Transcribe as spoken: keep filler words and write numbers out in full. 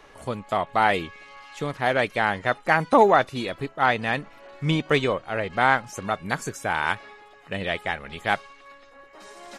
คนต่อไปช่วงท้ายรายการครับการโต้วาทีอภิปรายนั้นมีประโยชน์อะไรบ้างสำหรับนักศึกษาในรายการวันนี้ครับ